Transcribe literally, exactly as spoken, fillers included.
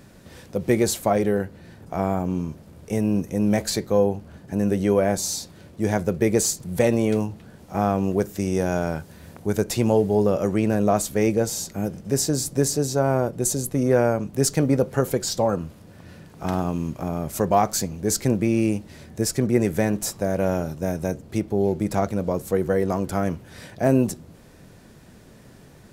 the biggest fighter um, in, in Mexico and in the U S. You have the biggest venue um, with the uh, with the T-Mobile uh, Arena in Las Vegas. Uh, this is this is uh, this is the uh, this can be the perfect storm um, uh, for boxing. This can be this can be an event that uh, that that people will be talking about for a very long time. And